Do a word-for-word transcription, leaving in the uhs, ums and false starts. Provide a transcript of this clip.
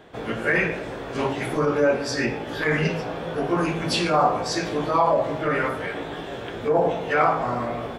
degrés. Donc il faut le réaliser très vite. Donc on écoute l'arbre, c'est trop tard, on ne peut plus rien faire. Donc il y a un